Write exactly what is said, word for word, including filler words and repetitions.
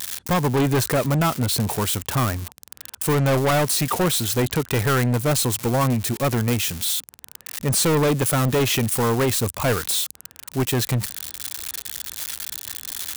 Probably this got monotonous in course of time, for in their wild sea courses they took to harrying the vessels belonging to other nations, and so laid the foundation for a race of pirates, which has continued.